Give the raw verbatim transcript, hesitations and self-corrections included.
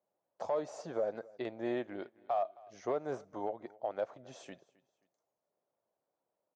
Troye Sivan est né le à Johannesburg en Afrique du Sud.